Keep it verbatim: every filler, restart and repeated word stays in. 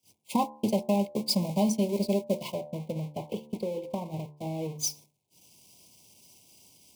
Fakti saab praegu sama naise juuresolekuga tähelepanu tõmmata, ehkki too oli kaamerata ees.